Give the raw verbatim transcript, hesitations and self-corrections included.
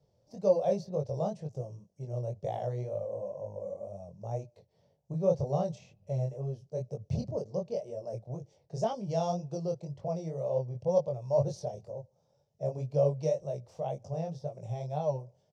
to go. I used to go to lunch with them, you know, like Barry or, or, or uh, Mike. We go to lunch, and it was like the people would look at you like, because I'm young, good-looking twenty-year-old. We pull up on a motorcycle, and we go get like fried clams, something, and hang out.